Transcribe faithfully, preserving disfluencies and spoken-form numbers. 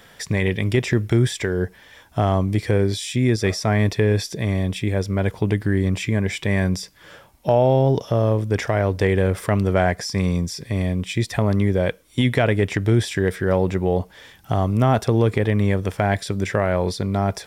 vaccinated and get your booster um, because she is a scientist and she has a medical degree and she understands all of the trial data from the vaccines. And she's telling you that you got to get your booster if you're eligible, um, not to look at any of the facts of the trials and not